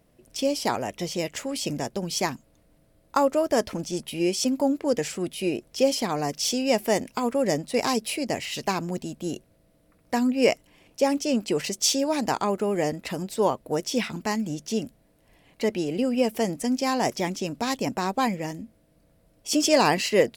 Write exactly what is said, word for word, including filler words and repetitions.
揭晓了这些出行的动向。澳洲的统计局新公布的数据揭晓了七月份澳洲人最爱去的十大目的地。当月，将近九十七万的澳洲人乘坐国际航班离境，这比六月份增加了将近 八点八万人。新西兰是